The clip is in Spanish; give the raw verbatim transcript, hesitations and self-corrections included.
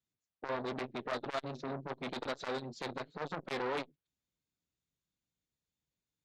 o a mis veinticuatro años estoy un poquito atrasado en ciertas cosas, pero hoy